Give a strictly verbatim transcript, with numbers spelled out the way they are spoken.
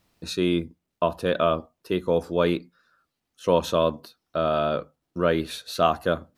say Arteta take off White, Trossard, uh, Rice, Saka,